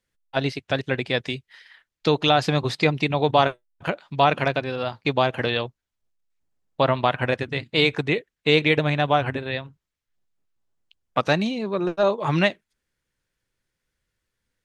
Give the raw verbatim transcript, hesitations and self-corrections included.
चालीस इकतालीस लड़कियां थी। तो क्लास में घुसती हम तीनों को बाहर ख- बाहर खड़ा कर देता था कि बाहर खड़े हो जाओ। और हम बाहर खड़े रहते थे, एक डे, एक डेढ़ महीना बाहर खड़े रहे हम। पता नहीं, मतलब हमने